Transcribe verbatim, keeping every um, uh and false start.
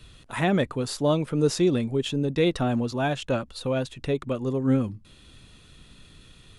A hammock was slung from the ceiling, which in the daytime was lashed up so as to take but little room.